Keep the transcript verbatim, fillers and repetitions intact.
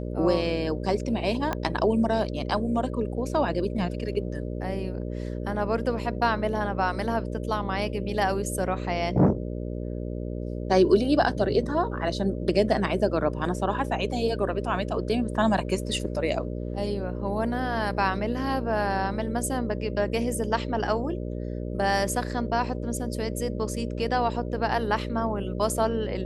و آه. وكلت معاها، أنا أول مرّة يعني أول مرّة آكل كوسة وعجبتني على فكرة جدًا. أيوه، أنا برضه باحب أعملها، أنا باعملها بتطلع معايا جميلة أوي الصراحة يعني. طيب قولي لي بقى طريقتها علشان بجد أنا عايزة أجرّبها، أنا صراحة ساعتها هي جرّبتها وعملتها قدّامي بس أنا ما ركّزتش في الطريقة أوي. أيوه، هو أنا باعملها باعمل مثلًا باج باجهّز اللحمة الأول، باسخّن بقى أحط مثلًا شوية زيت بسيط كده وأحط بقى اللحمة والبصل ال